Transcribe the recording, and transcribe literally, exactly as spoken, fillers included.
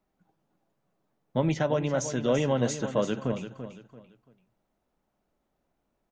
ما میتوانیم از صدایمان استفاده کنیم.